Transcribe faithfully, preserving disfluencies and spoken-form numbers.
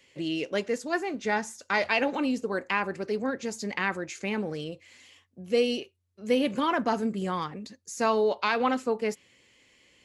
Like this wasn't just, I, I don't want to use the word average, but they weren't just an average family. They, they had gone above and beyond. So I want to focus